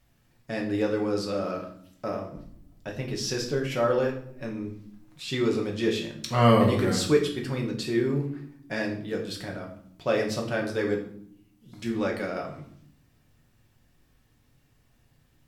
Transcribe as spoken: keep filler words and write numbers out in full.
and the other was uh, um, I think his sister Charlotte, and she was a magician. Oh, and you okay. could switch between the two, and you know, just kind of play. And sometimes they would do like a